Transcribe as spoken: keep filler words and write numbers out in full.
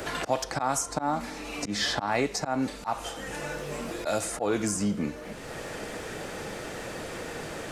Podcaster, die scheitern ab äh, Folge sieben.